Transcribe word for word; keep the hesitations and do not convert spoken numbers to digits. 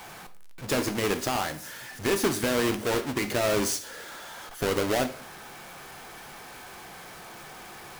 designated time. This is very important because for the one